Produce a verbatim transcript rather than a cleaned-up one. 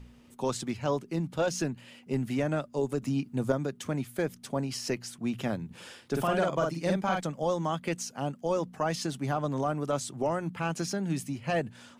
of course, to be held in person in Vienna over the November twenty-fifth, twenty-sixth weekend. To, to find out about the impact on oil markets and oil prices, we have on the line with us Warren Patterson, who's the head